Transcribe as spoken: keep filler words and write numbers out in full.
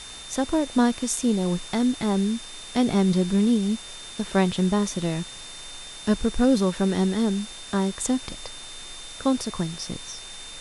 Support my casino with M M and M de Bernis, the French ambassador. A proposal from M M, I accept it. Consequences.